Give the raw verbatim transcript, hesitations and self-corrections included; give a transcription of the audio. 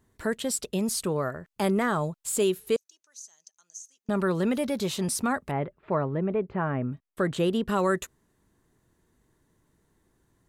purchased in-store. And now, save fifty percent on the Sleep Number limited edition smart bed for a limited time. For J D Power